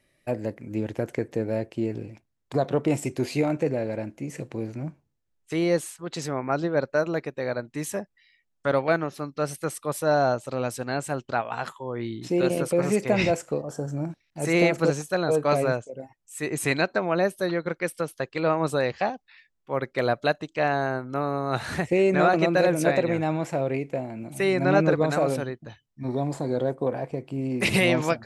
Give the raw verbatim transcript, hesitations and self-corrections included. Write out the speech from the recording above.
a la libertad que te da aquí el, la propia institución te la garantiza, pues, ¿no? Sí, es muchísimo más libertad la que te garantiza, pero bueno, son todas estas cosas relacionadas al trabajo y todas Sí, estas pues así cosas que están las cosas, ¿no? Así sí, estamos pues todo, así están todo las el país, cosas. pero Si, si no te molesta, yo creo que esto hasta aquí lo vamos a dejar, porque la plática no sí, me va no, a no, quitar el no sueño. terminamos ahorita, no, Sí, nada no más la nos vamos a, terminamos ahorita. nos vamos a agarrar coraje aquí, Y vamos a,